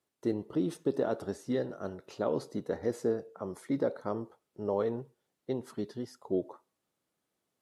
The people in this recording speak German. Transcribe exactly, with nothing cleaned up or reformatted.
Den Brief bitte adressieren an Klaus-Dieter Hesse am Fliederkamp neun in Friedrichskoog.